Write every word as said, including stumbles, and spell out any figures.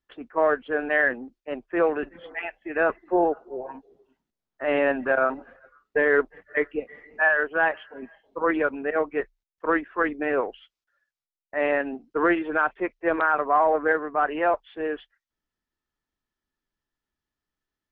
cards in there and, and filled it, stamped it up full for them. And um, they're, they get, there's actually three of them. They'll get three free meals. And the reason I picked them out of all of everybody else is